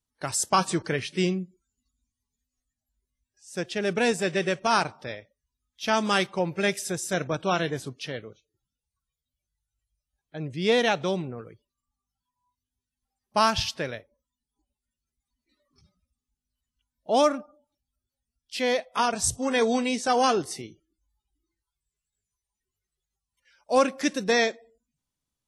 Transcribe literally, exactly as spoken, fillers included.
ca spațiu creștin, să celebreze de departe cea mai complexă sărbătoare de sub ceruri. Învierea Domnului, Paștele, orice ar spune unii sau alții, oricât de